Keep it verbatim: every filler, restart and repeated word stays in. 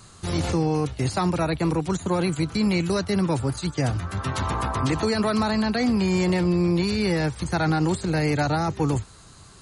fito desambra iraika amby roapolo sy roa arivo ity ny lohateny am-baovao-tsika. Ny toy androany maraina indray ny eny amin'ny fitsarana nosy ilay raharaha Apollo